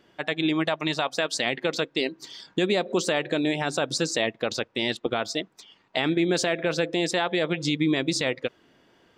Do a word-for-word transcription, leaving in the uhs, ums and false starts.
Data की limit अपने हिसाब से आप सेट कर सकते हैं, जो भी आपको सेट करनी हो यहाँ से आप इसे सेट कर सकते हैं। इस प्रकार से एम बी में सेट कर सकते हैं इसे आप, या फिर जी बी में भी सेट कर